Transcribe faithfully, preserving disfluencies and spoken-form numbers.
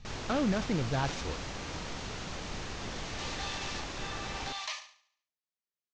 Oh, nothing of that sort.